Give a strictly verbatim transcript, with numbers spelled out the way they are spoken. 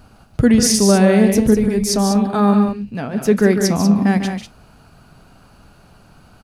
pretty slay. It's a pretty good song. Um, no, it's a great song, actually.